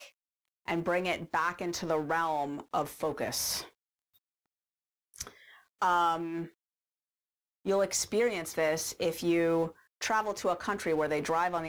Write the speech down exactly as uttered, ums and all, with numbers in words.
and bring it back into the realm of focus. Um, you'll experience this if you travel to a country where they drive on the